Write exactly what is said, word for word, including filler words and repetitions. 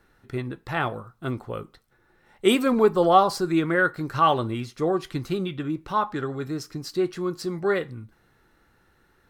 independent power, unquote. Even with the loss of the American colonies, George continued to be popular with his constituents in Britain.